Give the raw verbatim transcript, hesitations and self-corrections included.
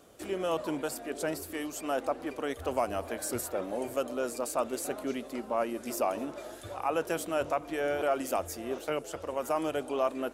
Myślimy o tym bezpieczeństwie już na etapie projektowania tych systemów wedle zasady security by design, ale też na etapie realizacji. Przeprowadzamy regularne